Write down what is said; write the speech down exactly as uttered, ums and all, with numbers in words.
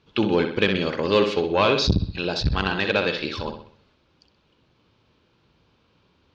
Obtuvo el Premio Rodolfo Walsh en la Semana Negra de Gijón.